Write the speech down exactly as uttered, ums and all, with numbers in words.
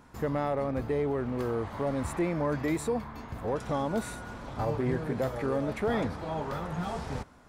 Come out on a day when we're running steam or diesel, or Thomas. I'll be your conductor on the train.